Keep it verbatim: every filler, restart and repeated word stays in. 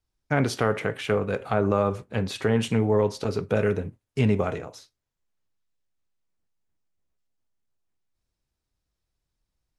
kind of Star Trek show that I love, and Strange New Worlds does it better than anybody else.